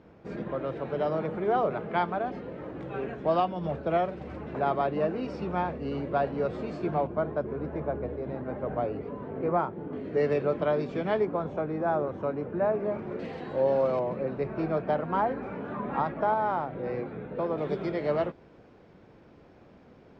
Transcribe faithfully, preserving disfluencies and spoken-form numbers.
Con los operadores privados, las cámaras, eh, podamos mostrar la variadísima y valiosísima oferta turística que tiene nuestro país, que va desde lo tradicional y consolidado, sol y playa, o el destino termal, hasta eh, todo lo que tiene que ver